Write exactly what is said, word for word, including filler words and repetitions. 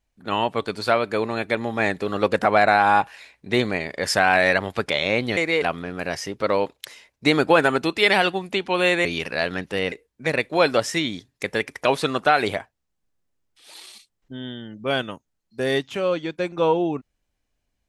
No, porque tú sabes que uno en aquel momento, uno lo que estaba era, dime, o sea, éramos pequeños, la meme era así, pero dime, cuéntame, ¿tú tienes algún tipo de, de y realmente de recuerdo así que te, que te cause nostalgia? Mm, bueno, de hecho yo tengo uno.